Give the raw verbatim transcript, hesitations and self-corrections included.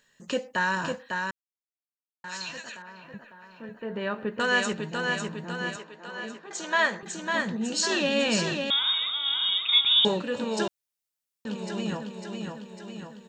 좋겠다. 좋겠다. 절대 내 옆을 떠나지 떠나지 떠나지 떠나지. 하지만 하지만 동시에 뭐 그래도 걱정해요. 걱정해요. 걱정해요.